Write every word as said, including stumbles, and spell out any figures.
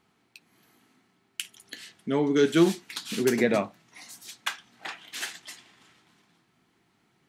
You know what we're going to do? We're going to get a